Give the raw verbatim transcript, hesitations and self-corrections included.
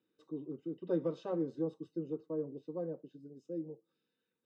tutaj w Warszawie w związku z tym, że trwają głosowania, posiedzenie Sejmu,